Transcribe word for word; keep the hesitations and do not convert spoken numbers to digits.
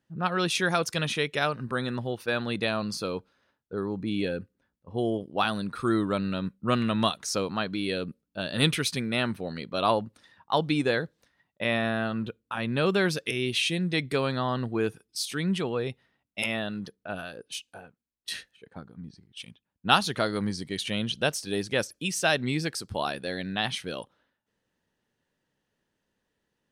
I'm not really sure how it's going to shake out and bringing the whole family down, so there will be a, a whole Wyland crew running um, running amok, so it might be a, a an interesting NAMM for me, but I'll I'll be there. And I know there's a shindig going on with Stringjoy and uh, uh, Chicago Music Exchange. Not Chicago Music Exchange, that's today's guest. Eastside Music Supply, there in Nashville.